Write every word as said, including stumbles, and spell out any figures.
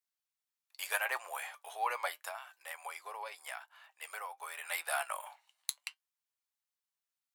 igana rĩmwe ũhũre maita na ĩmwe igũrũ wa inya nĩ mĩrongo ĩrĩ na ithano.